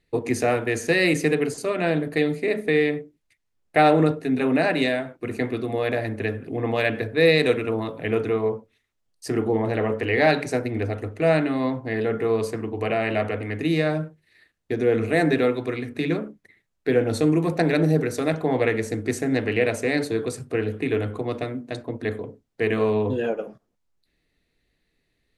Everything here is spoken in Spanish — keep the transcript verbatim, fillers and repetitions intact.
o quizás de seis, siete personas en las que hay un jefe. Cada uno tendrá un área. Por ejemplo, tú moderas en tres- uno modera en tres D, el otro, el otro se preocupa más de la parte legal, quizás de ingresar los planos, el otro se preocupará de la planimetría y otro del render o algo por el estilo. Pero no son grupos tan grandes de personas como para que se empiecen a pelear ascenso y cosas por el estilo, no es como tan, tan complejo. Pero Claro.